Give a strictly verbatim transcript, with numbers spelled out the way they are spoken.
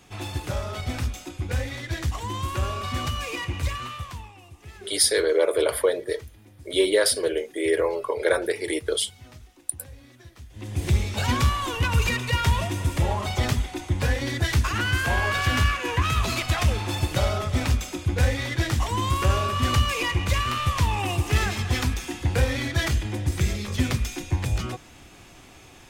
Quise beber de la fuente, y ellas me lo impidieron con grandes gritos.